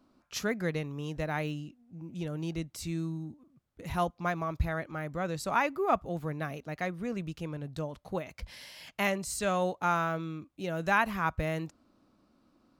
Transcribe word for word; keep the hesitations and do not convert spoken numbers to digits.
triggered in me that I, you know, needed to help my mom parent my brother. So I grew up overnight. Like I really became an adult quick. And so, um, you know, that happened.